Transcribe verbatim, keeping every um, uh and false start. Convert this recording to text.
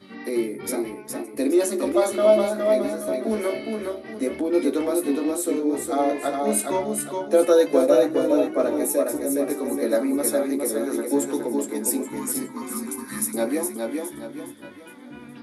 Eh, o sea, o sea, terminas en compás, regresas a Puno, de Puno te tomas, te tomas a, a Cusco, trata de cuadrar, de cuadrar para que sea exactamente como que la misma salida que regresas a Cusco, como que en cinco, en avión, en avión, en avión.